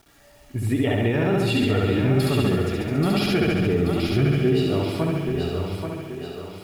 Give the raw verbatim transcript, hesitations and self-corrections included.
Sie ernähren sich überwiegend von Insekten und schwinden gelegentlich auch von Fischen.